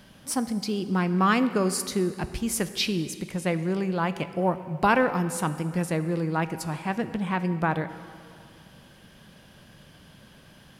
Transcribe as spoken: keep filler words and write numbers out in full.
something to eat, my mind goes to a piece of cheese because I really like it, or butter on something because I really like it. So I haven't been having butter.